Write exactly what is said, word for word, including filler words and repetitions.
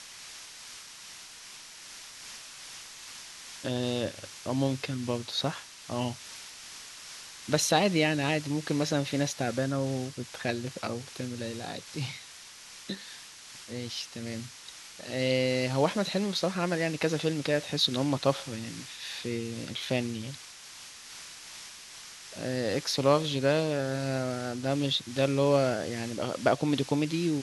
آه أو ممكن برضه صح. اه بس عادي يعني، عادي ممكن مثلا في ناس تعبانة وبتخلف أو بتعمل عيلة عادي. ايش تمام. آه هو أحمد حلمي بصراحة عمل يعني كذا فيلم كده تحس إن هم طفرة يعني في الفن يعني. آه اكس لارج ده، آه، ده مش ده اللي هو يعني بقى, بقى كوميدي كوميدي